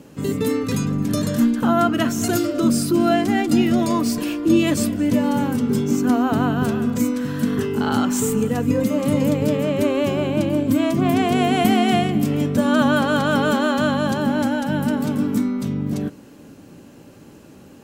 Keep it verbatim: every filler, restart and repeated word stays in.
Abrazando sueños y esperanzas, así era Violeta.